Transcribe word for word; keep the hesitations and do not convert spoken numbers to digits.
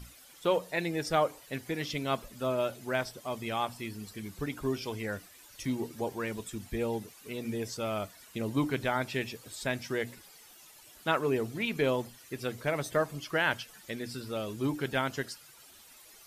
So ending this out and finishing up the rest of the offseason is going to be pretty crucial here to what we're able to build in this, uh, you know, Luka Doncic-centric, not really a rebuild, it's a kind of a start from scratch. And this is uh, Luka Doncic